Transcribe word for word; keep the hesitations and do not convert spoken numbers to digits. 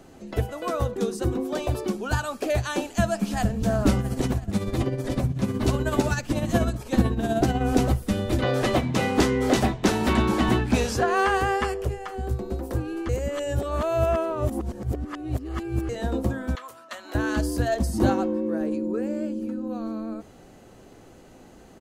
If the world goes up in flames, well, I don't care, I ain't ever had enough. Oh no, I can't ever get enough. Cause I can feel all and through, and I said stop right where you are.